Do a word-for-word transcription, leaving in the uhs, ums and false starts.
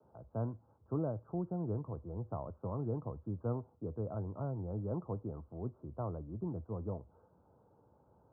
三，除了出生人口减少，死亡人口剧增也对二零二二年人口减幅起到了一定的作用。